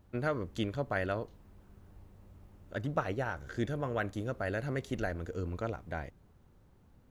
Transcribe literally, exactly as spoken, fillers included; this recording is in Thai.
ถ้าแบบกินเข้าไปแล้วอธิบายยากคือถ้าบางวันกินเข้าไปแล้วถ้าไม่คิดอะไรมันก็เออมันก็หลับได้